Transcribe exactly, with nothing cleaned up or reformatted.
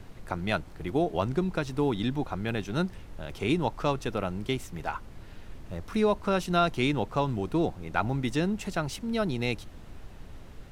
감면, 그리고 원금까지도 일부 감면해주는 개인 워크아웃 제도라는 게 있습니다. 프리워크아웃이나 개인 워크아웃 모두 남은 빚은 최장 십 년 이내